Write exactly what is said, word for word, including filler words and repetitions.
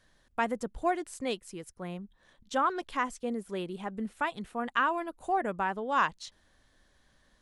"By the deported snakes," he exclaimed, "John McCaskey and his lady have been frightened for an hour and a quarter by the watch."